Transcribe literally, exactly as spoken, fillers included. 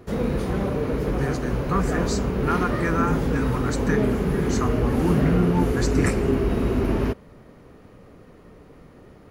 Desde entonces nada queda del monasterio, salvo algún mínimo vestigio.